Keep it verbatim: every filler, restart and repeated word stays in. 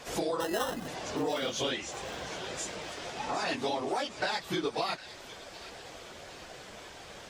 Four to one, Royals lead. Ryan going right back through the box.